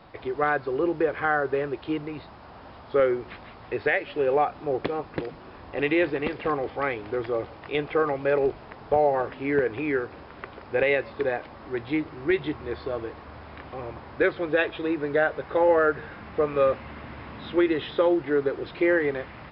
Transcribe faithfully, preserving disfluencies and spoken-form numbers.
Like it rides a little bit higher than the kidneys, so it's actually a lot more comfortable. And it is an internal frame. There's a internal metal bar here and here that adds to that rigid, rigidness of it. Um, this one's actually even got the card from the Swedish soldier that was carrying it